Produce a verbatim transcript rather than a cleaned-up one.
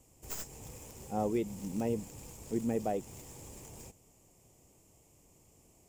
uh, with my with my bike.